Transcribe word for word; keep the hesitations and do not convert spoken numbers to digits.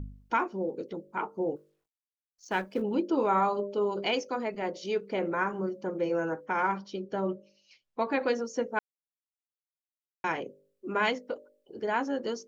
Pavor, eu tenho pavor. Sabe que é muito alto, é escorregadio, porque é mármore também lá na parte, então qualquer coisa você vai. Mas, graças a Deus,